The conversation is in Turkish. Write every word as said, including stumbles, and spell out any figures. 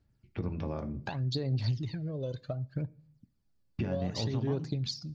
durumdalar mı? Bence engelleyemiyorlar kanka. Yani o, o şey zaman Riot Games'in